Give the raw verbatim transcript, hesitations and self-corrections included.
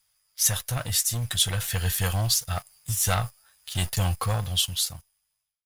Certains estiment que cela fait référence à Isa qui était encore dans son sein.